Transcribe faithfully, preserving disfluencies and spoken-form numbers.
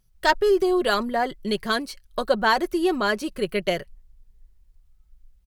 కపిల్ దేవ్ రామ్లాల్ నిఖాంజ్ ఒక భారతీయ మాజీ క్రికెటర్.